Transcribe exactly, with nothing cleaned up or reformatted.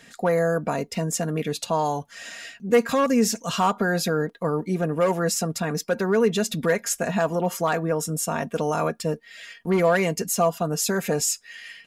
square by ten centimeters tall. They call these hoppers or or even rovers sometimes, but they're really just bricks that have little flywheels inside that allow it to reorient itself on the surface.